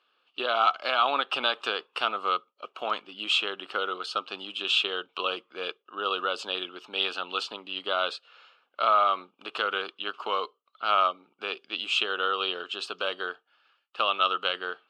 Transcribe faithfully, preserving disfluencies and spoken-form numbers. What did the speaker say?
Yeah, I want to connect to kind of a, a point that you shared, Dakota, with something you just shared, Blake, that really resonated with me as I'm listening to you guys. Um, Dakota, your quote um, that, that you shared earlier, just a beggar tell another beggar